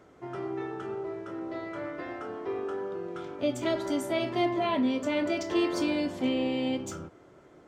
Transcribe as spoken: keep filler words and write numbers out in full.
It helps to save the planet and it keeps you fit.